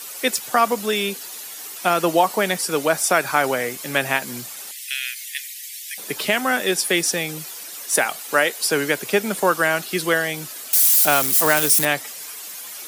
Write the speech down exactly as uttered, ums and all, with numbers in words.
It's probably uh, the walkway next to the West Side Highway in Manhattan. The camera is facing south, right? So we've got the kid in the foreground. He's wearing um, around his neck